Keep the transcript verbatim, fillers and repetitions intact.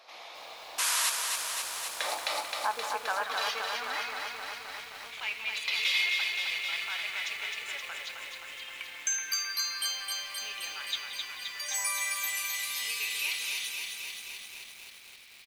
आप इसे कवर कर देते हैं फाइव मिनट्स के लिए आधे कच्चे कच्चे से पलट पलट मीडियम आंच ये देखिए